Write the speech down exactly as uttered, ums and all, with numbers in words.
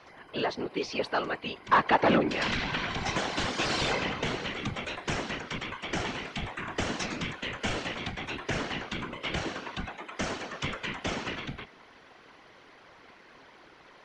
Les notícies del matí a Catalunya.